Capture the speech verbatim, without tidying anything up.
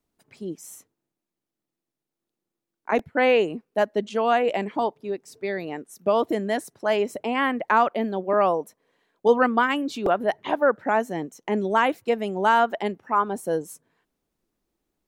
of peace. I pray that the joy and hope you experience, both in this place and out in the world, will remind you of the ever-present and life-giving love and promises